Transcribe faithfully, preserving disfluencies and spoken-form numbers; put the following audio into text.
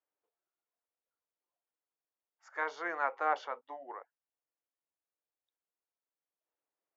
скажи наташа дура